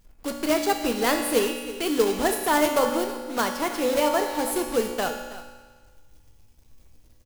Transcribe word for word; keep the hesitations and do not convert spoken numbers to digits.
कुत्र्याच्या पिल्लांचे ते लोभस चाळे बघून माझ्या चेहऱ्यावर हसू फुलतं.